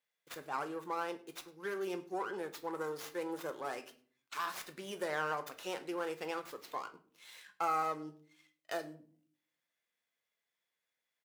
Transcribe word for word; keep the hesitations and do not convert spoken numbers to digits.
It's a value of mine. It's really important. It's one of those things that, like, has to be there, or else I can't do anything else that's fun. Um, and